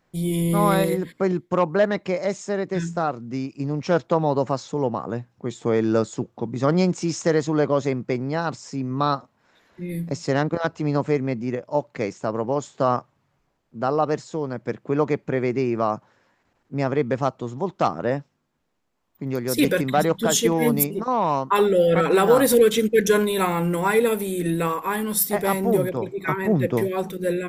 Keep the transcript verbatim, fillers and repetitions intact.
No, è E... il, il problema è che essere testardi in un certo modo fa solo male. Questo è il succo. Bisogna insistere sulle cose, impegnarsi, ma Sì. essere anche un attimino fermi e dire: ok, sta proposta dalla persona e per quello che prevedeva mi avrebbe fatto svoltare. Quindi io gli ho Sì, detto in perché varie se tu ci occasioni: pensi, no, allora, lavori Martina, solo cinque giorni l'anno, hai la villa, hai uno eh, stipendio che appunto, praticamente è appunto. più alto della